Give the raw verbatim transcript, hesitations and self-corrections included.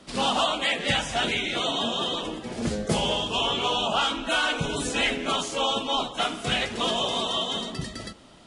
Cojones le ha salido, todos los andaluces no somos tan frescos.